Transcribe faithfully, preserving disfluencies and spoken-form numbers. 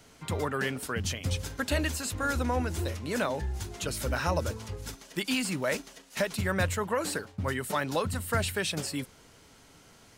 to order in for a change. Pretend it's a spur-of-the-moment thing, you know, just for the halibut. The easy way, head to your Metro grocer, where you'll find loads of fresh fish and seafood.